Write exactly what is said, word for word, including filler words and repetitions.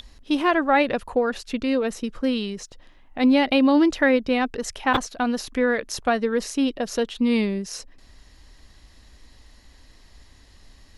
He had a right, of course, to do as he pleased, and yet a momentary damp is cast on the spirits by the receipt of such news.